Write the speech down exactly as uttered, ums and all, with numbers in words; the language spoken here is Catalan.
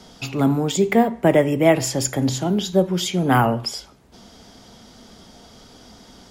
la música per a diverses cançons devocionals.